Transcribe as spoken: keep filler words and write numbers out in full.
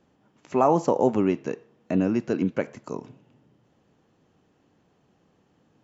Flowers are overrated and a little impractical